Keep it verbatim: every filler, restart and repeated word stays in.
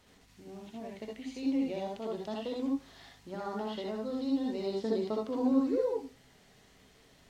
Avec la piscine, il n'y a pas de pain chez nous. Il y en a chez la voisine, mais ce n'est pas pour nous.